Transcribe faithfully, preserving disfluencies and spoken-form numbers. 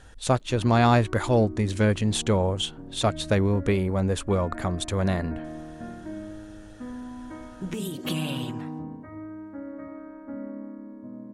Such as my eyes behold these virgin stores, such they will be when this world comes to an end. Be game.